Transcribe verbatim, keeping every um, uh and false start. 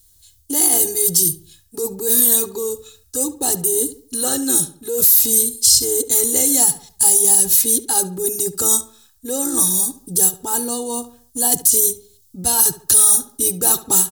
Lẹ́ẹ̀mejì gbogbo ẹranko tó pàdé lọ́nà ló fi ṣe ẹlẹ́yà àyàfi àgbò nìkan ló rán jàpá lọ́wọ́ láti bá a kan igbá pa.